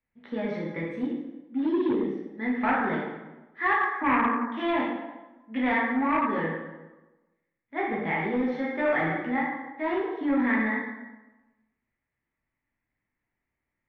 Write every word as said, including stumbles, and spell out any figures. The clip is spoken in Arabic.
يا جدتي بليز من فضلك have fun care grandmother. ردت عليها الجدة وقالت لها thank you هانا.